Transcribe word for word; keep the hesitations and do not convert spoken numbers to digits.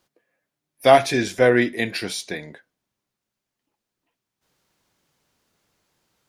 That is very interesting.